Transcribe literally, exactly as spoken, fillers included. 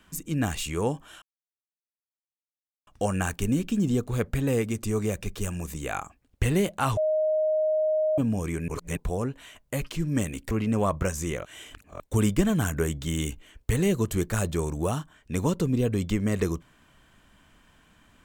inacio onake nĩ kinyirie kuhe Pele gĩtĩo gĩake kĩa mũthia. Pele ahu Memorial Paul Ecumenic bũrũri-inĩ wa Brazil. Kũringana na andũ aingĩ, Pele gũtuĩka njorua nĩ gwatũmire andũ aingĩ mende